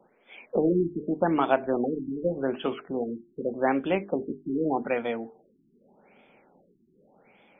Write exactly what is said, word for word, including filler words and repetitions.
Ell necessita emmagatzemar dades dels seus clients, per exemple, que el sistema no preveu.